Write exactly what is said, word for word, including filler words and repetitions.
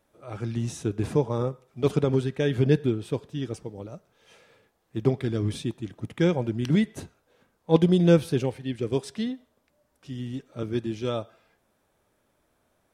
Arlis, des Forains. Notre-Dame aux écailles venait de sortir à ce moment-là. Et donc, elle a aussi été le coup de cœur en deux mille huit. En deux mille neuf, c'est Jean-Philippe Jaworski, qui avait déjà